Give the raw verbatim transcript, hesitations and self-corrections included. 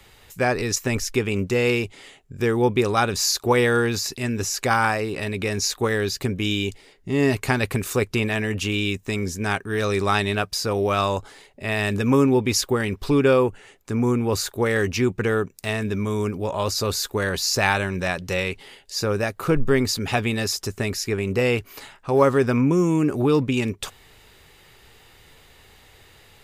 That is Thanksgiving Day. There will be a lot of squares in the sky. And again, squares can be eh, kind of conflicting energy, things not really lining up so well. And the moon will be squaring Pluto. The moon will square Jupiter, and the moon will also square Saturn that day. So that could bring some heaviness to Thanksgiving Day. However, the moon will be in